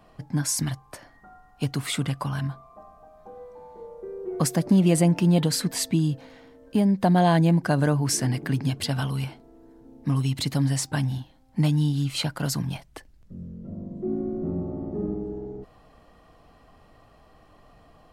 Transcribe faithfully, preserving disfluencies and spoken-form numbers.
Na smrt je tu všude kolem. Ostatní vězenkyně dosud spí, jen ta malá Němka v rohu se neklidně převaluje. Mluví přitom ze spaní, není jí však rozumět.